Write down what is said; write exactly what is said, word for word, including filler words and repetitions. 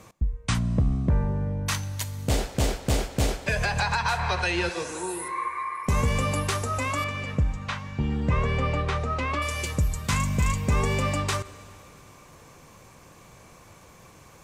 पता ही है तो